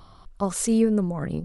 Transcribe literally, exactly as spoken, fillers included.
I'll see you in the morning.